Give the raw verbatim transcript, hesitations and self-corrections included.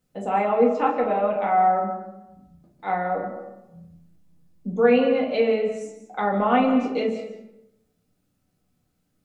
as I always talk about, our, our brain is, our mind is